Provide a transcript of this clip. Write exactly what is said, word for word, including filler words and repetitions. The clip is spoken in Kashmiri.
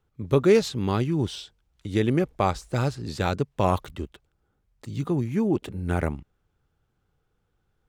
بہٕ گٔیس مایوس ییٚلہ مےٚ پاستاہس زیادٕ پاكھ دیُت تہٕ یہ گوٚو یوٗت نرم۔